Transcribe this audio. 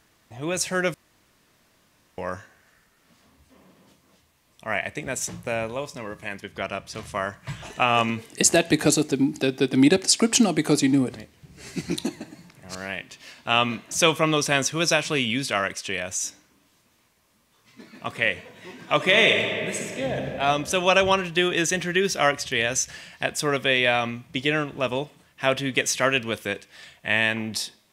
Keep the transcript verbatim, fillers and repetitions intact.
Who has heard of four? All right, I think that's the lowest number of hands we've got up so far. Um, Is that because of the, the, the, the meetup description or because you knew it? All right. Um, so from those hands, who has actually used R X J S? Okay. Okay, this is good. Um, so what I wanted to do is introduce R X J S at sort of a um, beginner level, how to get started with it. And